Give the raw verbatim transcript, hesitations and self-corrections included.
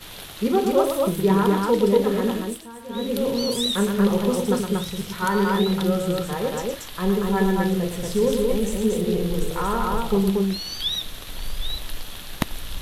Lieber Thorsten, wir haben turbulente Handelstage Anfang August nach, nach Titanen an den Börsen breit, angefangen an den Rezessionsängsten in den U S A und